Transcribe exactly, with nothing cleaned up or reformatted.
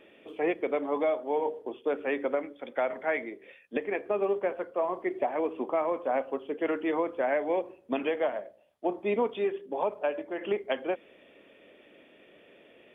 सही कदम होगा वो उस पर सही कदम सरकार उठाएगी। लेकिन इतना जरूर कह सकता हूँ कि चाहे वो सूखा हो, चाहे फूड सिक्योरिटी हो, चाहे वो मनरेगा है, वो तीनों चीज बहुत एडिक्वेटली एड्रेस